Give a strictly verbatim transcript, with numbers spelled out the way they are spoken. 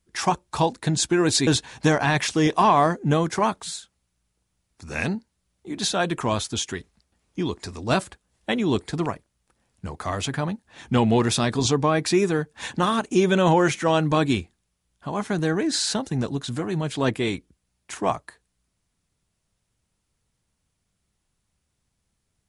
truck cult conspiracy because there actually are no trucks. Then you decide to cross the street. You look to the left and you look to the right. No cars are coming, no motorcycles or bikes either, not even a horse-drawn buggy. However, there is something that looks very much like a truck.